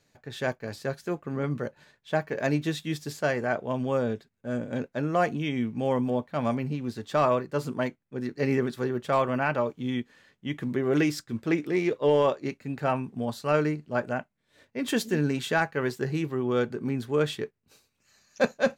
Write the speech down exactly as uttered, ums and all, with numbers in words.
Shaka Shaka. See, I still can remember it. Shaka, and he just used to say that one word. Uh, and, and like you, more and more come. I mean, he was a child. It doesn't make any difference whether you're a child or an adult. You you can be released completely, or it can come more slowly, like that. Interestingly, Shaka is the Hebrew word that means worship.